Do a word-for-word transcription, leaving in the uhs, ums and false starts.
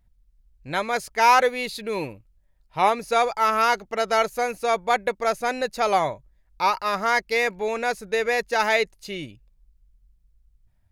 नमस्कार विष्णु, हमसभ अहाँक प्रदर्शनसँ बड्ड प्रसन्न छलहुँ आ अहाँकेँ बोनस देबय चाहैत छी।